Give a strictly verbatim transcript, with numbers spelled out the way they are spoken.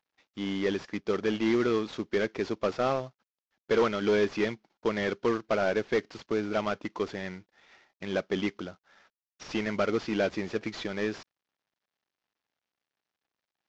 y el escritor del libro supiera que eso pasaba, pero bueno, lo deciden poner por, para dar efectos pues dramáticos en, en la película. Sin embargo, si la ciencia ficción es